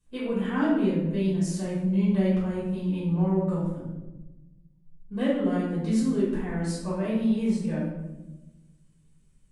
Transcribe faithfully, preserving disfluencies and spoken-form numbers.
It would hardly have been a safe noonday plaything in moral Gotham, let alone the dissolute Paris of eighty years ago.